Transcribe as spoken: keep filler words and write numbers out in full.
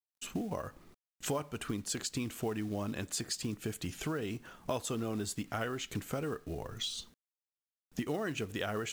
War, fought between sixteen forty-one and sixteen fifty-three, also known as the Irish Confederate Wars. The origin of the Irish